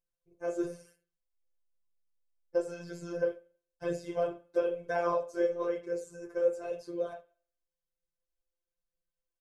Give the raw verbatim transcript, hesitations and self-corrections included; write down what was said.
他是但是就是很很喜欢等到最后一个时刻才出来。